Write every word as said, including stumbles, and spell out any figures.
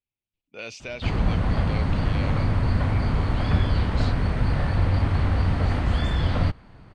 The Statue of Liberty.